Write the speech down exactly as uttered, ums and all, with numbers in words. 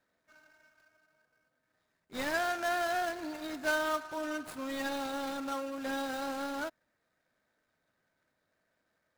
يا من إذا قلت يا مولاي